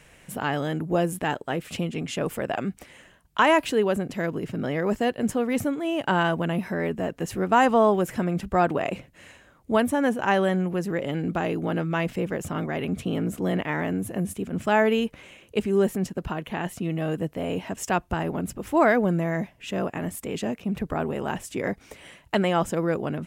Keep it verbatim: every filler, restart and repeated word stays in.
Island was that life-changing show for them. I actually wasn't terribly familiar with it until recently uh, when I heard that this revival was coming to Broadway. Once on This Island was written by one of my favorite songwriting teams, Lynn Ahrens and Stephen Flaherty. If you listen to the podcast, you know that they have stopped by once before when their show Anastasia came to Broadway last year. And they also wrote one of